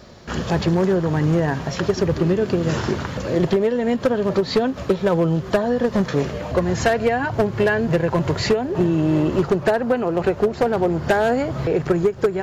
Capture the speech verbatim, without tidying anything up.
Patrimonio de la humanidad, así que eso es lo primero que hay que decir. El primer elemento de la reconstrucción es la voluntad de reconstruir. Comenzar ya un plan de reconstrucción y, y juntar, bueno, los recursos, las voluntades, el proyecto ya